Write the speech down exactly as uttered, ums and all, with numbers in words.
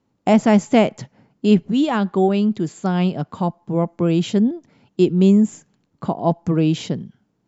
as I said if we are going to sign a cooperation it means cooperation